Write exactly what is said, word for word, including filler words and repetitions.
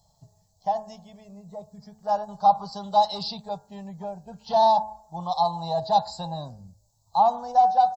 Kendi gibi nice küçüklerin kapısında eşik öptüğünü gördükçe bunu anlayacaksınız. Anlayacaksınız.